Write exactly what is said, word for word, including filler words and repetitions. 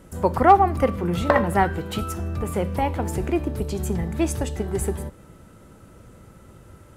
Pokrovom ter položila nazaj v pečico, da se je pekla v segreti pečici na dvesto štirideset